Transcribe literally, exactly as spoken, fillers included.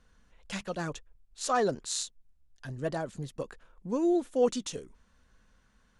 cackled out, "Silence," and read out from his book, Rule forty-two.